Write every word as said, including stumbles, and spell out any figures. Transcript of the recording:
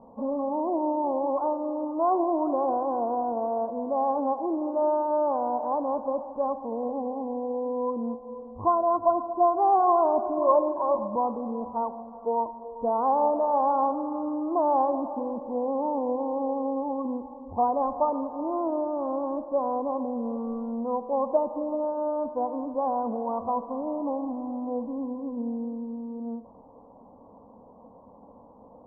أنه لا إله إلا أنا فاتقون خلق السماوات والأرض بالحق تعالى عما يشركون خلق الإنسان من نطفة فإذا هو خصيم مبين